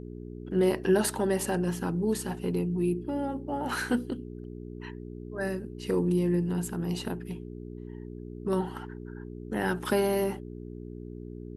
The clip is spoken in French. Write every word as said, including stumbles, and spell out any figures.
Mais lorsqu'on met ça dans sa bouche, ça fait des bruits. Pom, pom. Ouais, j'ai oublié le nom, ça m'a échappé. Bon, mais après,